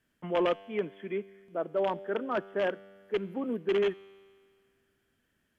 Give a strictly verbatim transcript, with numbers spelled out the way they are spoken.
وڵاتیان سووری بەردەوامکردنا سەر کردبوون و درێژ